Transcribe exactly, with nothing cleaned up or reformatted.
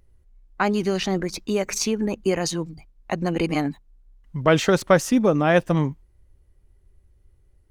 Они должны быть и активны, и разумны одновременно. Большое спасибо. На этом